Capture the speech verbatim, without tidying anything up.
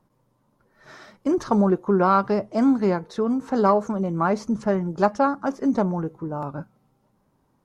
Intramolekulare En-Reaktionen verlaufen in den meisten Fällen glatter als intermolekulare.